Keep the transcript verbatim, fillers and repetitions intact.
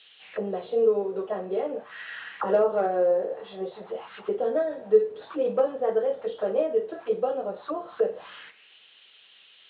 une machine d'eau canadienne. Alors, euh, je me suis dit, ah, c'est étonnant, de toutes les bonnes adresses que je connais, de toutes les bonnes ressources,